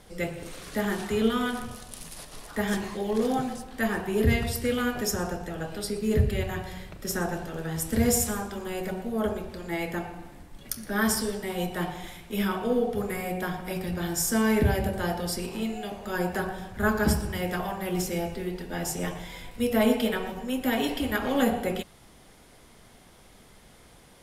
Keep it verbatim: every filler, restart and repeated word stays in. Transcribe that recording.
Tähän tilaan, tähän oloon, tähän vireystilaan. Te saatatte olla tosi virkeänä, te saatatte olla vähän stressaantuneita, kuormittuneita, väsyneitä, ihan uupuneita, ehkä vähän sairaita tai tosi innokkaita, rakastuneita, onnellisia ja tyytyväisiä. Mitä ikinä, mutta mitä ikinä olettekin.